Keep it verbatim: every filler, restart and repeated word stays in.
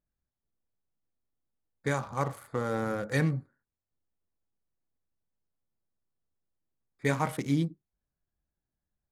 فيها حرف ام؟ فيها حرف اي؟